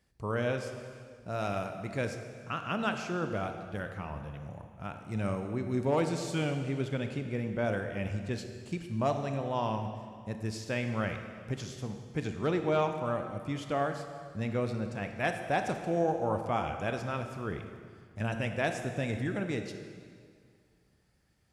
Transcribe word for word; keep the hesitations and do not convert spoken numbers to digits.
Perez, uh, because I, I'm not sure about Derek Holland anymore. Uh, you know, we, we've always assumed he was going to keep getting better, and he just keeps muddling along at this same rate. Pitches some, pitches really well for a, a few starts, and then goes in the tank. That's that's a four or a five. That is not a three. And I think that's the thing. If you're going to be a